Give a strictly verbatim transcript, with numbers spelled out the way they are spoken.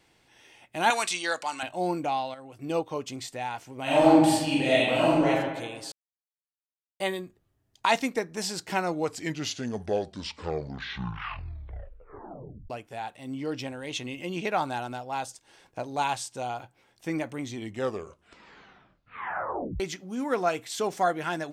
And I went to Europe on my own dollar with no coaching staff, with my own ski bag, my own rifle case. And I think that this is kind of what's interesting about this conversation. Like that, and your generation. And you hit on that, on that last, that last uh, thing that brings you together. We were like so far behind that